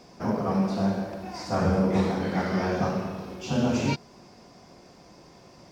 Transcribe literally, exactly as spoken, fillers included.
然后他们在在我给他们赶来到，真的是。